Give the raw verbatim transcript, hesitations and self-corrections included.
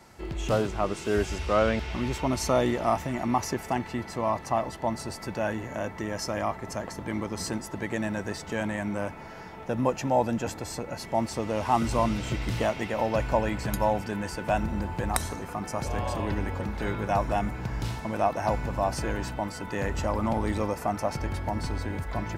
Shows how the series is growing. And we just want to say, I think, a massive thank you to our title sponsors today, uh, D S A Architects. They've been with us since the beginning of this journey, and they're, they're much more than just a, a sponsor. They're hands-on as you could get. They get all their colleagues involved in this event, and they've been absolutely fantastic. So we really couldn't do it without them, and without the help of our series sponsor D H L and all these other fantastic sponsors who have contributed.